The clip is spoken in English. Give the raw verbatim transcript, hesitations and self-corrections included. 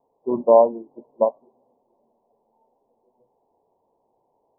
to draw using blockchain.